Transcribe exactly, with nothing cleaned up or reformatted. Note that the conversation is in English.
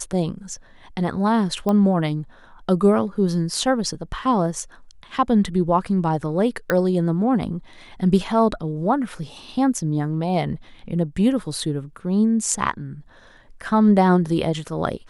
things, and at last one morning a girl who was in service at the palace happened to be walking by the lake early in the morning and beheld a wonderfully handsome young man in a beautiful suit of green satin come down to the edge of the lake.